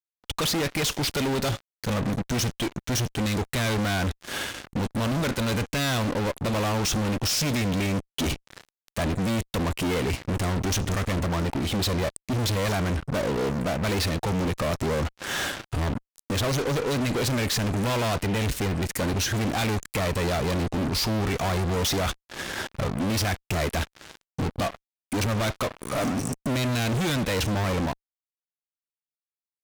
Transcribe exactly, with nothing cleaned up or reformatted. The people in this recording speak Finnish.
tukaisia keskusteluita, täällä on niin pysytty, pysytty niin käymään, mutta mä oon ymmärtänyt, että tämä on tavallaan ollut semmoinen niin syvin linkki, tämä niin viittomakieli, mitä on pystytty rakentamaan niin ihmisen ja ihmisen ja elämän väliseen kommunikaatioon. Ja se on niin esimerkiksi niin valaatin delfiinit, mitkä on niin hyvin älykkäitä ja, ja niin suuriaivoisia nisäkkäitä. Mutta jos me vaikka mennään hyönteismaailmaan,